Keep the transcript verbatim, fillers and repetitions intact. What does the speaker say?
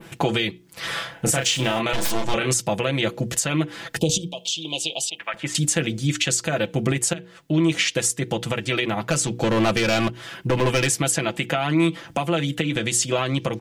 kovy. Začínáme rozhovorem s Pavlem Jakubcem, kteří patří mezi asi dva tisíce lidí v České republice, u nichž testy potvrdili nákazu koronavirem. Domluvili jsme se na tykání. Pavle, vítej ve vysílání programu